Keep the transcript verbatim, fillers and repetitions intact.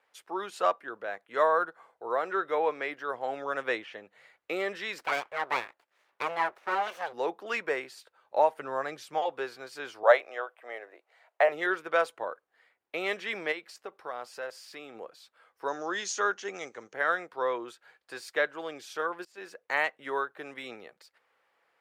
spruce up your backyard, or undergo a major home renovation, Angie's got your back. And their pros are locally based, often running small businesses right in your community. And here's the best part. Angie makes the process seamless. From researching and comparing pros to scheduling services at your convenience.